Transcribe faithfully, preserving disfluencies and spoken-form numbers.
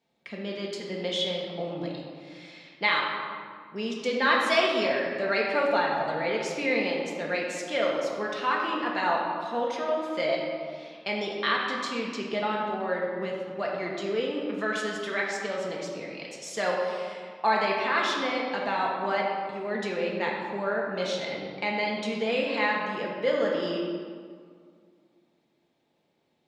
Committed to the mission only. Now, we did not say here the right profile, the right experience, the right skills. We're talking about cultural fit and the aptitude to get on board with what you're doing versus direct skills and experience. So are they passionate about what you're doing, that core mission? And then do they have the ability